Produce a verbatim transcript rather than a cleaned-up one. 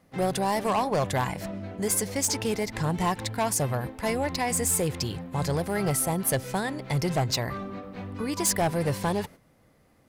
Rear-wheel drive or all-wheel drive, this sophisticated compact crossover prioritizes safety while delivering a sense of fun and adventure. Rediscover the fun of